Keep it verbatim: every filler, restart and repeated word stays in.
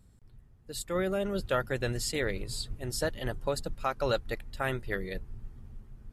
The storyline was darker than the series, and set in a post-apocalyptic time period.